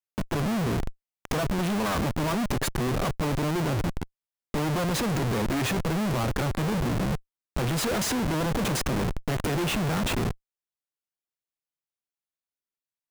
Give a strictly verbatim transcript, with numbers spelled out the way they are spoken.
První, která používala mapování textur a polygonální daty. Pohybujeme se v době, kdy vyšel první Warcraft nebo Doom, takže si asi dovedete představit, jak tehdejší hráči